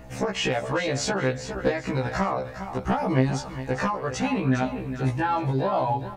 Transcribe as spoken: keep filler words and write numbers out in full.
flex shaft reinserted back into the collet. The problem is the collet retaining nut is down below